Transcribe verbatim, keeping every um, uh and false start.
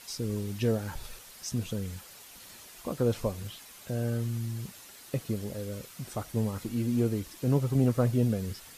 So, Giraffe, se não estou em erro. De qualquer das formas, um, aquilo era de facto uma máfia. E eu digo-te, eu nunca comi no Frankie and Benny's,